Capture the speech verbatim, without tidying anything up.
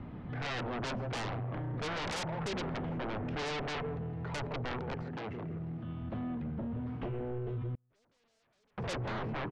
Paragraph five. There are all criticisms for a curable, culpable exclusion.